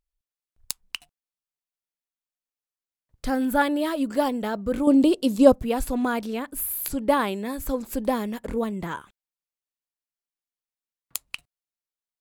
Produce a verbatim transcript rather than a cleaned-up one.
Tanzania, Uganda, Burundi, Ethiopia, Somalia, Sudan, South Sudan, Rwanda.